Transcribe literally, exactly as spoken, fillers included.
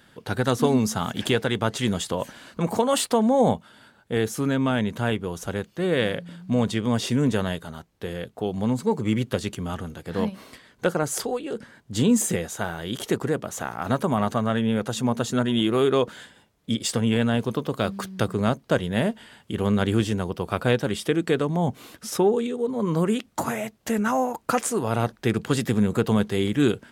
武田壮雲さん、行き当たりばっちりの人。でもこの人も、えー、数年前に大病されて、もう自分は死ぬんじゃないかなってこうものすごくビビった時期もあるんだけど、はい、だからそういう人生さ、生きてくればさ、あなたもあなたなりに、私も私なりにいろいろ人に言えないこととか屈託があったりね、いろんな理不尽なことを抱えたりしてるけども、そういうものを乗り越えてなおかつ笑っている、ポジティブに受け止めている